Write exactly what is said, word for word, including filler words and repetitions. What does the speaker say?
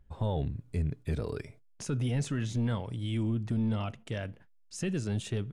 home in Italy? So the answer is no. You do not get citizenship